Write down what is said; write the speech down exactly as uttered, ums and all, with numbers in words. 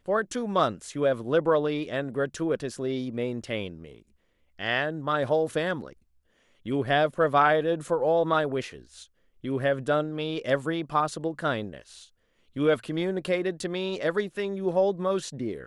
For two months you have liberally and gratuitously maintained me, and my whole family. You have provided for all my wishes. You have done me every possible kindness. You have communicated to me everything you hold most dear.